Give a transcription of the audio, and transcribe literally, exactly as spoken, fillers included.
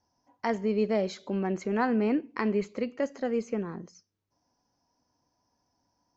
Es divideix convencionalment en districtes tradicionals.